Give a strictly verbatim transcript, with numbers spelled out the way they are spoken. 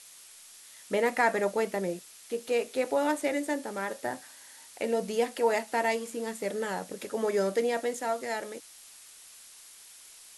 Ven acá, pero cuéntame, ¿qué, qué, qué puedo hacer en Santa Marta en los días que voy a estar ahí sin hacer nada? Porque como yo no tenía pensado quedarme,